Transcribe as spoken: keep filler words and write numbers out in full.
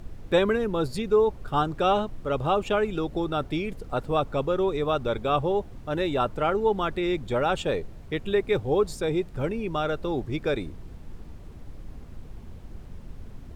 તેમણે મસ્જિદો, ખાનકાહ, પ્રભાવશાળી લોકોના તીર્થ અથવા કબરો એવા દરગાહો અને યાત્રાળુઓ માટે એક જળાશય એટલે કે હોજ સહિત ઘણી ઇમારતો ઊભી કરી.